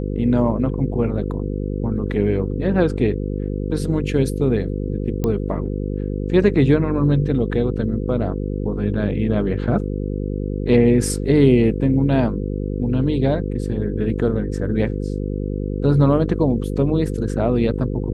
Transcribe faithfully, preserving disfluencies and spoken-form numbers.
y no, no concuerda con, con lo que veo. Ya sabes que es mucho esto de, de tipo de pago. Fíjate que yo normalmente lo que hago también para poder a- ir a viajar es, eh, tengo una, una amiga que se dedica a organizar viajes. Entonces normalmente como pues, estoy muy estresado y ya tampoco